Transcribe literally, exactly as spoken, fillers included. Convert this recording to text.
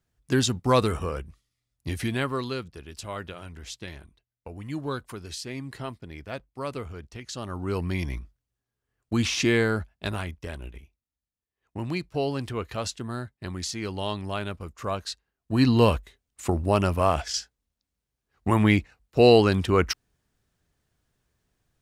There's a brotherhood. If you never lived it, it's hard to understand. But when you work for the same company, that brotherhood takes on a real meaning. We share an identity. When we pull into a customer and we see a long lineup of trucks, we look for one of us. When we pull into a